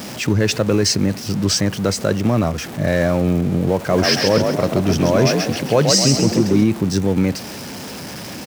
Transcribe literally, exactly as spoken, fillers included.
o restabelecimento do centro da cidade de Manaus. É um local histórico para todos nós, que pode sim contribuir com o desenvolvimento